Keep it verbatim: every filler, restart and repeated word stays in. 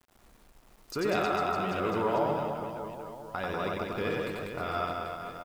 So yeah, I mean, overall, I like the pick. Uh,